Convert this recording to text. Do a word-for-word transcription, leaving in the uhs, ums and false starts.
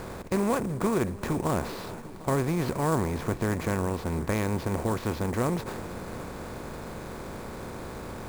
And what good to us are these armies with their generals and bands and horses and drums